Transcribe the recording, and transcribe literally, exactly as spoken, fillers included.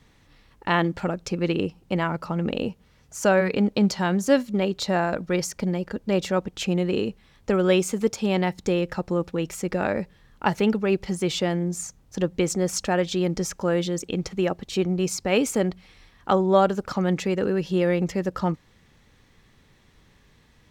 and productivity in our economy. So in, in terms of nature risk and na- nature opportunity, the release of the T N F D a couple of weeks ago, I think repositions sort of business strategy and disclosures into the opportunity space. And a lot of the commentary that we were hearing through the conference